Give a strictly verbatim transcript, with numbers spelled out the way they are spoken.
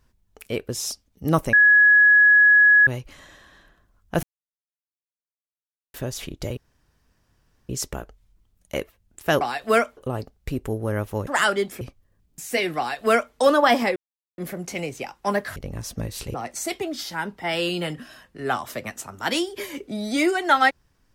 It was nothing. I thought the first few days, but it felt right, we're, like people were avoiding. Crowded. From, so right, we're on our way home from Tunisia on a kidding us mostly, like sipping champagne and laughing at somebody. You and I